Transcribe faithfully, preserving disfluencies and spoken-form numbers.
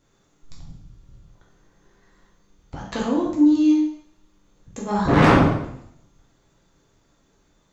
подробнее два